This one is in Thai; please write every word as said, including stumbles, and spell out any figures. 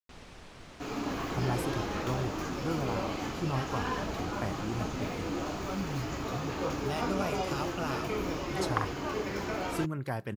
ทำลายสถิติโลกด้วยเวลาที่น้อยกว่าถึงแปดวินาทีและด้วยเท้าเปล่าใช่ซึ่งมันกลายเป็น